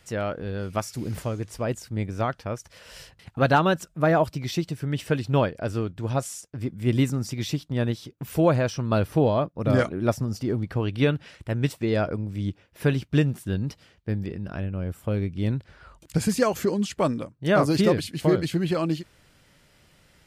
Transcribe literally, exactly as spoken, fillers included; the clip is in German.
Ja, äh, was du in Folge zwei zu mir gesagt hast. Aber damals war ja auch die Geschichte für mich völlig neu. Also du hast, wir, wir lesen uns die Geschichten ja nicht vorher schon mal vor oder ja. lassen uns die irgendwie korrigieren, damit wir ja irgendwie völlig blind sind, wenn wir in eine neue Folge gehen. Das ist ja auch für uns spannender. Ja, also ich glaube, ich, ich, will, ich will mich ja auch nicht